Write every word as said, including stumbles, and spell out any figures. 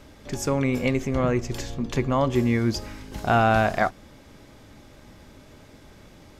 to Sony, anything related to technology news. Uh,